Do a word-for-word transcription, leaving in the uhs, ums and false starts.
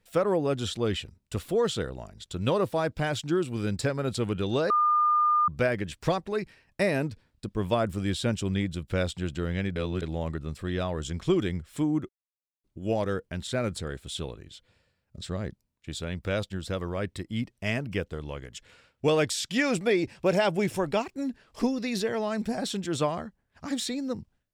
Federal legislation to force airlines to notify passengers within ten minutes of a delay, baggage promptly, and to provide for the essential needs of passengers during any delay longer than three hours, including food, water, and sanitary facilities. That's right. She's saying passengers have a right to eat and get their luggage. Well, excuse me, but have we forgotten who these airline passengers are? I've seen them.